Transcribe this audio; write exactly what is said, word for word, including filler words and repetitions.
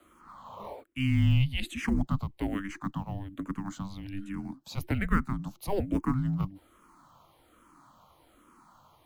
И есть еще вот этот товарищ, которого, на которого сейчас завели дело. Все остальные говорят, что в целом блокада Ленинграда.